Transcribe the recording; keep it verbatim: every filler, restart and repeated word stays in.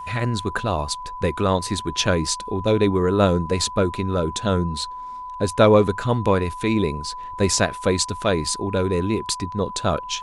Hands were clasped, their glances were chaste. Although they were alone, they spoke in low tones. As though overcome by their feelings, they sat face to face, although their lips did not touch.